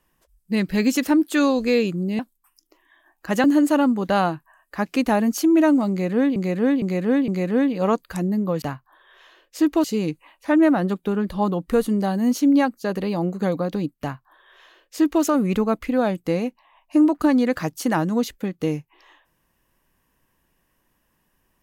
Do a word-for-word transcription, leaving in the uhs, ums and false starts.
네, 백이십삼 쪽에 있는 가장 한 사람보다 각기 다른 친밀한 관계를 인계를 인계를 인계를 여럿 갖는 것이다. 슬퍼시 삶의 만족도를 더 높여준다는 심리학자들의 연구 결과도 있다. 슬퍼서 위로가 필요할 때, 행복한 일을 같이 나누고 싶을 때,